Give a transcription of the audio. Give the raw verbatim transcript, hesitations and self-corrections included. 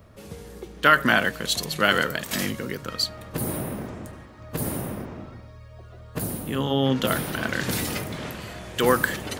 Dark matter crystals. Right, right, right. I need to go get those. The old dark matter. Dork.